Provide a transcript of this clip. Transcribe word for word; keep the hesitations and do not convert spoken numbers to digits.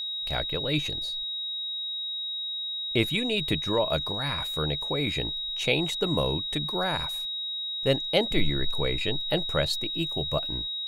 calculations. If you need to draw a graph for an equation, change the mode to Graph. Then enter your equation and press the equal button.